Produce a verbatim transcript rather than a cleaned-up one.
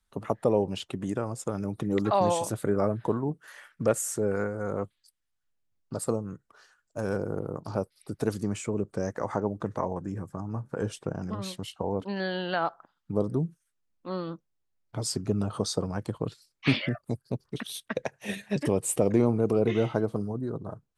طب حتى لو مش كبيرة مثلا يعني ممكن يقول لك ماشي اه. سافري العالم كله، بس آه مثلا آه هتترفدي من الشغل بتاعك او حاجة ممكن تعوضيها، فاهمة؟ فقشطة يعني، مم. مش مش حوار. لا. برضو مم. حاسس الجنة هيخسر معاكي خالص. طب هتستخدمي أمنية تغيري بيها حاجة في الماضي ولا؟